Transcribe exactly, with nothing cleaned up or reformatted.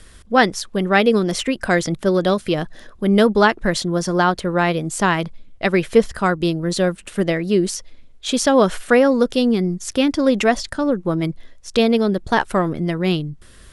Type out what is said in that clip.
Once, when riding on the streetcars in Philadelphia, when no black person was allowed to ride inside, every fifth car being reserved for their use, she saw a frail-looking and scantily dressed colored woman standing on the platform in the rain.